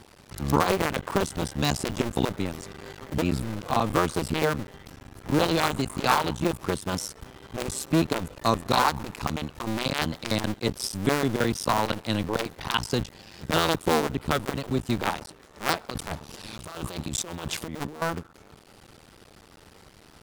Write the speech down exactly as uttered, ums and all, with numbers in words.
right on a Christmas message in Philippians. These uh, verses here really are the theology of Christmas. They speak of, of God becoming a man, and it's very, very solid and a great passage. And I look forward to covering it with you guys. All right, let's pray. Father, thank you so much for your word.